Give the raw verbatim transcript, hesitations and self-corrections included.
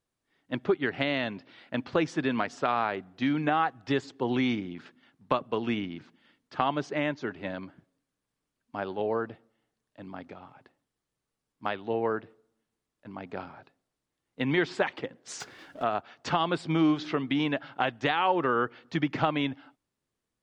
And put your hand and place it in my side. Do not disbelieve, but believe. Thomas answered him, my Lord and my God. My Lord and my God. In mere seconds, uh, Thomas moves from being a doubter to becoming